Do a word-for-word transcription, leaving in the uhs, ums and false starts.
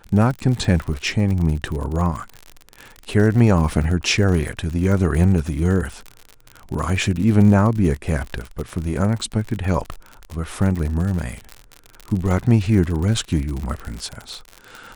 not content with chaining me to a rock, carried me off in her chariot to the other end of the earth, where I should even now be a captive but for the unexpected help of a friendly mermaid, who brought me here to rescue you, my princess.